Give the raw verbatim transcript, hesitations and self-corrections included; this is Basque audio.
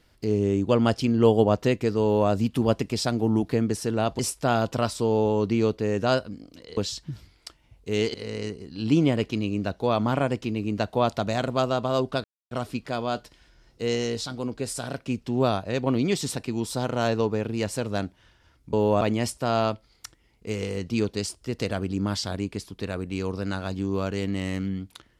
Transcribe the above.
E, igual matxin logo batek edo aditu batek esango luken bezala, ez da trazo diote da, pues, e, e, linearekin egindakoa, amarrarekin egindakoa, eta behar bada badauka grafika bat, e, esango nuke zarkitua, eh? Bueno, inoiz ezakigu zarra edo berria zer dan, Bo, baina ez da e, diote ez dut erabili masarik, ez dut erabili ordenagailuaren... E,